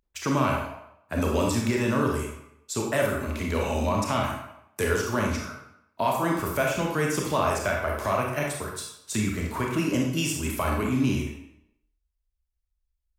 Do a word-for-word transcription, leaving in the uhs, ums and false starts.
extra mile, and the ones who get in early so everyone can go home on time. There's Grainger, offering professional-grade supplies backed by product experts so you can quickly and easily find what you need.